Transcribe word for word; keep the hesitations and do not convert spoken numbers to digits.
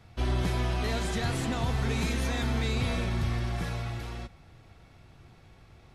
There's just no pleasing me.